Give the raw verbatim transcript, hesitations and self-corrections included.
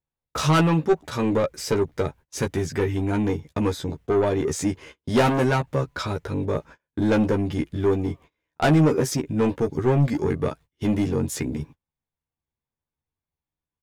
ꯈꯥ ꯅꯣꯡꯄꯣꯛ ꯊꯪꯕ ꯁꯔꯨꯛꯇ ꯁꯠꯇꯤꯁꯒꯔꯍꯤ ꯉꯥꯡꯅꯩ ꯑꯃꯁꯨꯡ ꯄꯣꯋꯥꯔꯤ ꯑꯁꯤ ꯌꯥꯝꯅ ꯂꯥꯞꯄ ꯈꯥ ꯊꯪꯕ ꯂꯝꯗꯝꯒꯤ ꯂꯣꯟꯅꯤ꯫ ꯑꯅꯤꯃꯛ ꯑꯁꯤ ꯅꯣꯡꯄꯣꯛ ꯔꯣꯝꯒꯤ ꯑꯣꯏꯕ ꯍꯤꯟꯗꯤ ꯂꯣꯟꯁꯤꯡꯅꯤ꯫